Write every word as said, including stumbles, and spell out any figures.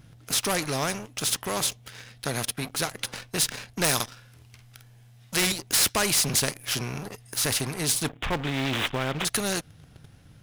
a straight line just across. Don't have to be exact. This now the spacing section setting is the probably easiest way. I'm just going to